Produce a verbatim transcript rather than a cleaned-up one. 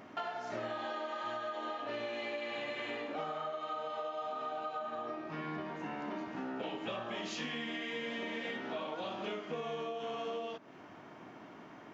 Sheep are wonderful.